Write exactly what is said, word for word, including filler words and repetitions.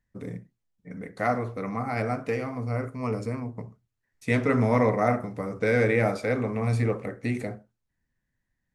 de, de carros, pero más adelante ahí vamos a ver cómo le hacemos, compa. Siempre es mejor ahorrar, compa. Usted debería hacerlo, no sé si lo practica.